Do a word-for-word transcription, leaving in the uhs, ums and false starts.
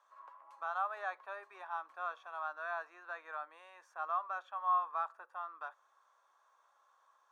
به نام یکتای بی همتا. شنونده‌های عزیز و گرامی، سلام بر شما، وقتتان بخیر.